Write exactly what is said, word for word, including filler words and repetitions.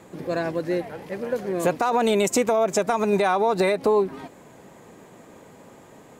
चेतावनी निश्चित भाव चेतावनी दिया जेहेतु